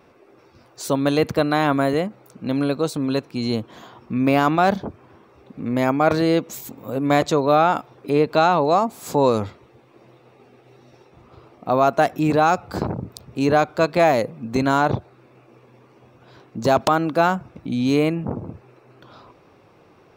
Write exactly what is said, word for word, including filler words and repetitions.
सम्मिलित करना है हमें, निम्नलिखित को सम्मिलित कीजिए। म्यांमार म्यांमार ये मैच होगा, ए का होगा फोर। अब आता इराक, इराक का क्या है, दिनार। जापान का येन,